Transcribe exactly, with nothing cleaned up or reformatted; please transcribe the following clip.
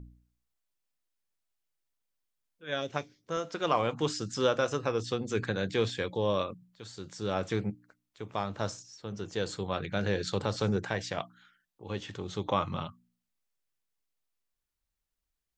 对啊，他他这个老人不识字啊，但是他的孙子可能就学过就识字啊，就就帮他孙子借书嘛。你刚才也说他孙子太小，不会去图书馆嘛。